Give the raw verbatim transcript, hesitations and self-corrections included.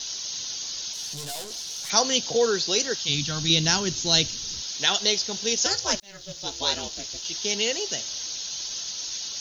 You know, how many quarters later, Cage, are we? And now it's like, now it makes complete sense. That's why Peterson wide open. She can't hit anything.